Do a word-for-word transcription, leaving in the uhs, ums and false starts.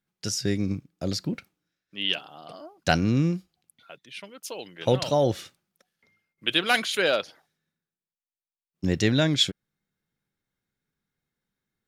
Deswegen alles gut? Ja. Dann hat die schon gezogen, genau. Haut drauf. Mit dem Langschwert. Mit dem Langschwert.